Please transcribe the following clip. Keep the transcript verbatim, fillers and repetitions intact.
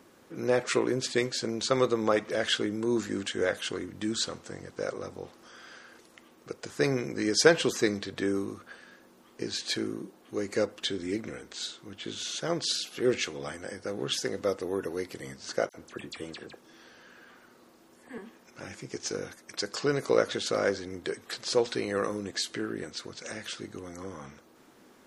natural instincts, and some of them might actually move you to actually do something at that level. But the thing, the essential thing to do is to wake up to the ignorance, which is sounds spiritual. I know. The worst thing about the word awakening is it's gotten pretty tainted. Hmm. I think it's a it's a clinical exercise in d- consulting your own experience, what's actually going on.